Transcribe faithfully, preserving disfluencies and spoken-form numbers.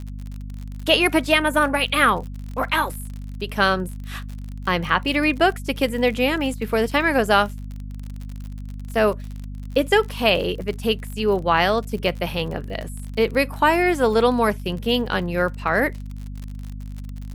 Get your pajamas on right now, or else becomes, I'm happy to read books to kids in their jammies before the timer goes off. So it's okay if it takes you a while to get the hang of this. It requires a little more thinking on your part.